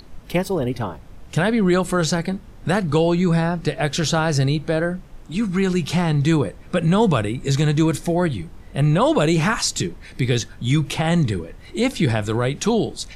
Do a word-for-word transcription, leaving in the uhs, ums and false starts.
Cancel anytime. Can I be real for a second? That goal you have to exercise and eat better, you really can do it. But nobody is going to do it for you. And nobody has to, because you can do it if you have the right tools.